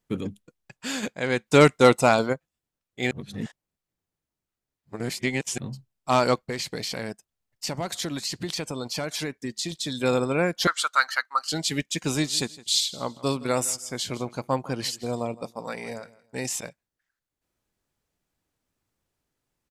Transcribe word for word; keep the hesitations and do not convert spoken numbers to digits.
Okudum. Evet, dört dört abi. Yine Okey. bunu işte geçsin. Tamam. Aa yok, beş beş, evet. Çapak çurlu çipil çatalın çarçur ettiği çil çil liralara çöp çatan çakmakçının çivitçi kızı iç etmiş. Abi da biraz şaşırdım, kafam karıştı liralarda falan ya. Neyse.